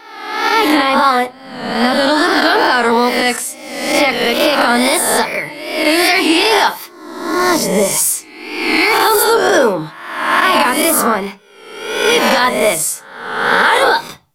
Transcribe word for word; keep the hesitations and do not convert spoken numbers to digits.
I want a little gunpowder won't fix. Check the kick on this sucker. There he is. Watch this. Boom. I got this one. We've got this. I'm up.